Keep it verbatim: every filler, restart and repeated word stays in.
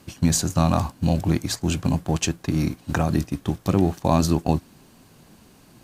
mjesec dana mogli i službeno početi graditi tu prvu fazu od